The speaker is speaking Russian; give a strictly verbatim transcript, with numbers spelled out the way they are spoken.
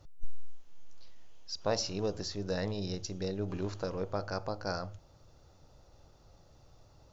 спасибо ты свидания я тебя люблю второй пока пока